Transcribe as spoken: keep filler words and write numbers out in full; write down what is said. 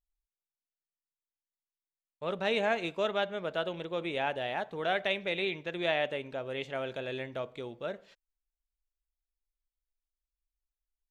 और भाई हाँ, एक और बात मैं बताता हूँ, मेरे को अभी याद आया, थोड़ा टाइम पहले इंटरव्यू आया था इनका, परेश रावल का, ललन टॉप के ऊपर।